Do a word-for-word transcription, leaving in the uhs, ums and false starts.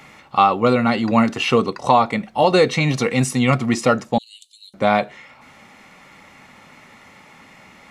uh, whether or not you want it to show the clock, and all the changes are instant. You don't have to restart the phone like that.